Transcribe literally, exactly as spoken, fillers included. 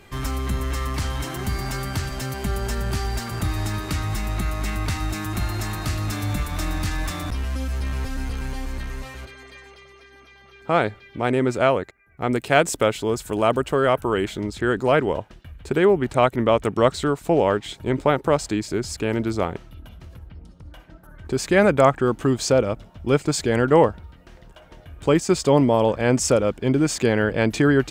Hi, my name is Alec. I'm the C A D specialist for laboratory operations here at Glidewell. Today we'll be talking about the Bruxer Full Arch Implant Prosthesis Scan and Design. To scan the doctor-approved setup, lift the scanner door. Place the stone model and setup into the scanner anterior to